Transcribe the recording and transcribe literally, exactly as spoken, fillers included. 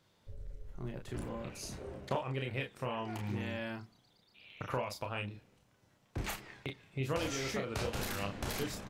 Only had two bullets. Oh, I'm getting hit from yeah across behind you. He, he's running to the other side of the building you're on. There's